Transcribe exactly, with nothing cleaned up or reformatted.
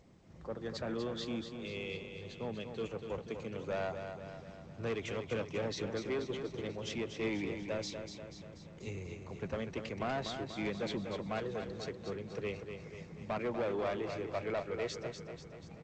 Cordial saludo. Sí, eh, en este momento el reporte que nos da la Dirección Operativa de Gestión del Riesgo es que tenemos siete viviendas eh, completamente quemadas, viviendas subnormales en el sector entre Barrio Guaduales y el Barrio La Floresta.